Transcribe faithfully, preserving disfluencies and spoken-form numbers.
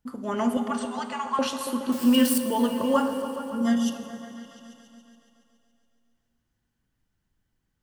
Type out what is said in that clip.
Que bom, não vou pôr cebola, que eu não gosto de comer cebola crua, mas